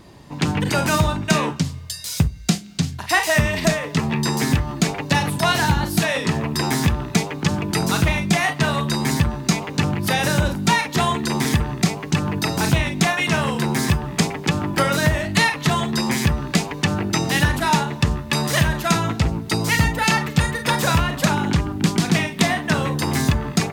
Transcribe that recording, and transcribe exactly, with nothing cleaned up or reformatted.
No, no, no. Hey, hey, hey. That's what I say. I can't get no satisfaction. I can't get me no girly action. And I try, and I try, and I try, try, try, try, try. I can't get no